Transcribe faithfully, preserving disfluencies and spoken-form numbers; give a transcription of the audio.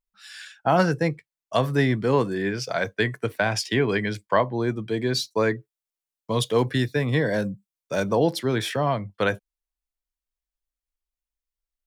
I honestly think of the abilities, I think the fast healing is probably the biggest, like, most O P thing here, and, uh, the ult's really strong, but I